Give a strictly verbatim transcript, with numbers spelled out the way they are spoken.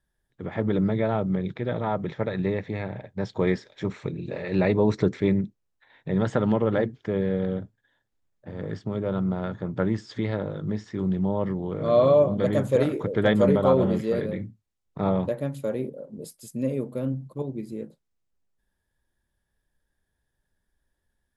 بحب لما اجي العب من كده العب بالفرق اللي هي فيها ناس كويسه، اشوف اللعيبه وصلت فين. يعني مثلا مره لعبت آه، آه، اسمه ايه ده، لما كان باريس فيها ميسي ونيمار و- اه ده ومبابي كان وبتاع، كنت فريق كان دايما فريق بلعب قوي انا الفرق بزيادة. دي. ده اه. كان فريق استثنائي وكان قوي بزيادة.